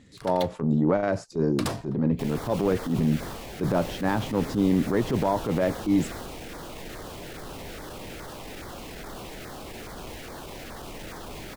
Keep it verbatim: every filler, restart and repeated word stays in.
baseball from the U S to the Dominican Republic, even the Dutch national team. Rachel Balkovec is